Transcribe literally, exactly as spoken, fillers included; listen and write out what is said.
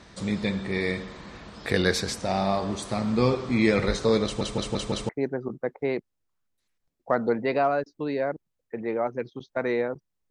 Transmiten que, que les está gustando y el resto de los pues pues pues pues Y resulta que cuando él llegaba a estudiar, él llegaba a hacer sus tareas